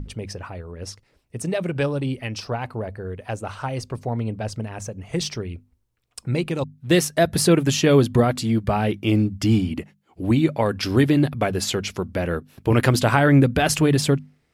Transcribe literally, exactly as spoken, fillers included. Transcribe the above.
which makes it higher risk, its inevitability and track record as the highest performing investment asset in history make it a... This episode of the show is brought to you by Indeed. We are driven by the search for better. But when it comes to hiring, the best way to search...